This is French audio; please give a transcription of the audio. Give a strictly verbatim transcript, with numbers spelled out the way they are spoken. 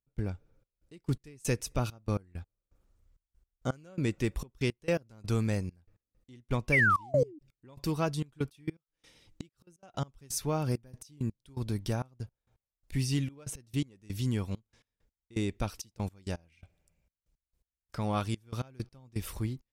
Écoutez cette parabole. Un homme était propriétaire d'un domaine. Il planta une vigne, l'entoura d'une clôture, il creusa un pressoir et bâtit une tour de garde, puis il loua cette vigne à des vignerons et partit en voyage. Quand arrivera le temps des fruits,